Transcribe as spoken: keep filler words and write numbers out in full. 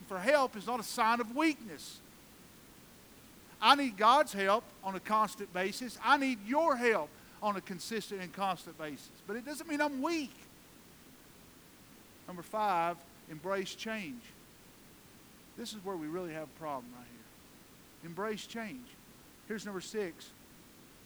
for help is not a sign of weakness. I need God's help on a constant basis. I need your help on a consistent and constant basis. But it doesn't mean I'm weak. Number five, embrace change. This is where we really have a problem right here. Embrace change. Here's number six.